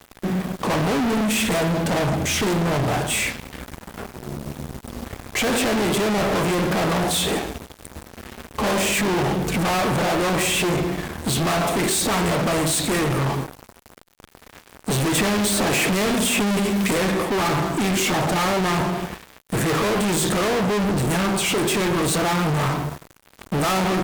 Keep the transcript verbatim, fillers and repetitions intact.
komunię świętą przyjmować. Trzecia niedziela po Wielkanocy. Kościół trwa w radości zmartwychwstania Pańskiego. Zwycięzca śmierci, piekła i szatana wychodzi z grobu dnia trzeciego z rana. Naród